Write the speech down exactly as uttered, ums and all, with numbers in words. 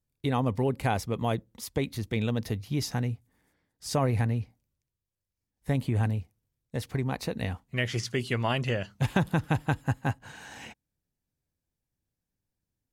you know, I'm a broadcaster, but my speech has been limited. Yes, honey. Sorry, honey. Thank you, honey. That's pretty much it now. You can actually speak your mind here.